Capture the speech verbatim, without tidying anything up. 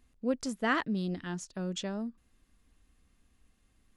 What does that mean? Asked Ojo.